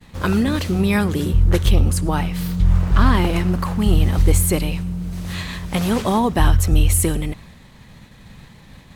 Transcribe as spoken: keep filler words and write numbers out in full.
I'm not merely the king's wife. I am the queen of this city. And you'll all bow to me soon enough.